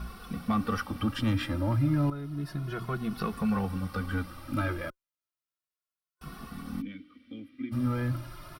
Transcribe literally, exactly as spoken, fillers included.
Mám trošku tučnejšie nohy, ale myslím, že chodím celkom rovno, takže neviem. Nejak to ovplyvňuje.